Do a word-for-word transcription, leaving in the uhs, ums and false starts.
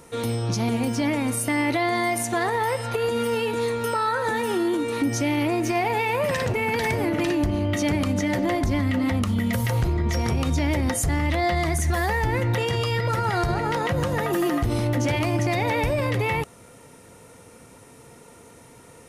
जय जय सरस्वती माई, जय जय देवी, जय जग जननी, जय जय सरस्वती माई, जय जय